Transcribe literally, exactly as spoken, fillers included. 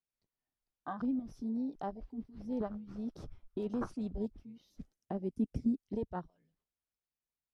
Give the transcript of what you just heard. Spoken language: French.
Henry Mancini avait composé la musique et Leslie Bricusse avait écrit les paroles.